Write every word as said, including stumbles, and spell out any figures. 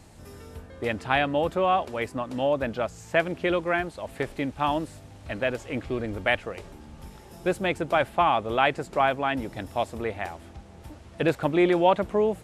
The entire motor weighs not more than just seven kilograms or fifteen pounds, and that is including the battery. This makes it by far the lightest driveline you can possibly have. It is completely waterproof